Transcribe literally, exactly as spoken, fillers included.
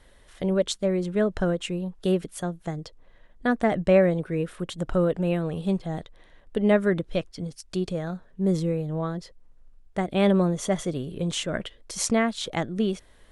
in which there is real poetry, gave itself vent, not that barren grief which the poet may only hint at, but never depict in its detail, misery and want, that animal necessity, in short, to snatch, at least,